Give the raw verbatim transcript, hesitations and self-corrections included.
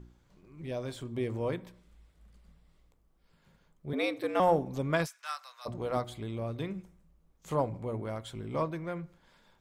Yeah, this will be a void. We need to know the mesh data that we're actually loading, from where we're actually loading them.